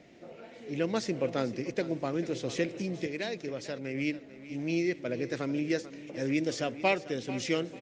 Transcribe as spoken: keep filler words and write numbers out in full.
Y lo más importante, este acompañamiento social integral que va a hacer MEVIR y MIDES para que estas familias, la vivienda sea parte de la solución